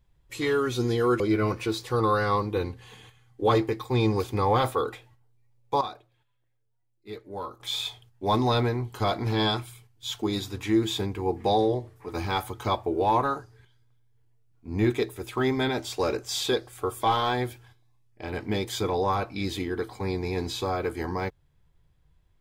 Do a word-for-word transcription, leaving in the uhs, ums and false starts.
appears in the original, you don't just turn around and wipe it clean with no effort. But it works. One lemon cut in half, squeeze the juice into a bowl with a half a cup of water, nuke it for three minutes, let it sit for five, and it makes it a lot easier to clean the inside of your microwave.